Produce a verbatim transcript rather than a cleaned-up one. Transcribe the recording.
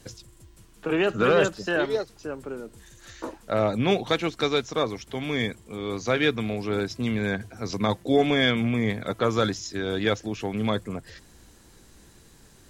Привет, привет всем. Привет. Всем привет. А, ну, хочу сказать сразу, что мы э, заведомо уже с ними знакомы. Мы оказались, э, я слушал внимательно